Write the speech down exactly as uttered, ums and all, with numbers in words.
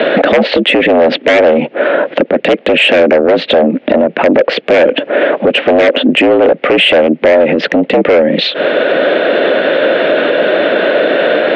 Constituting this body, the Protector showed a wisdom and a public spirit which were not duly appreciated by his contemporaries.